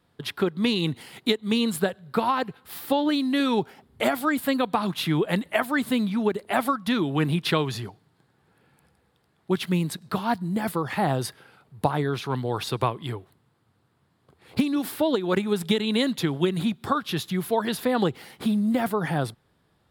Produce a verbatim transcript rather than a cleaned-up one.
could mean, it means that God fully knew everything about you and everything you would ever do when he chose you. Which means God never has buyer's remorse about you. He knew fully what he was getting into when he purchased you for his family. He never has